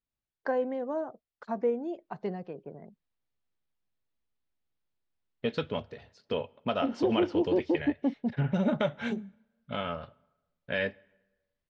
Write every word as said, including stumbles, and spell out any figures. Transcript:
かいめは壁に当てなきゃいけない。いや、ちょっと待って。ちょっと、まだそこまで想像できてない。うん。え